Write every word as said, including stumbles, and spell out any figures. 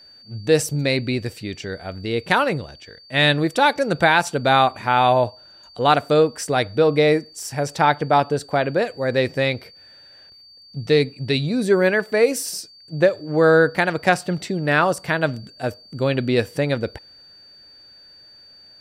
this may be the future of the accounting ledger. And we've talked in the past about how a lot of folks like Bill Gates has talked about this quite a bit, where they think the the user interface that we're kind of accustomed to now is kind of a, going to be a thing of the past.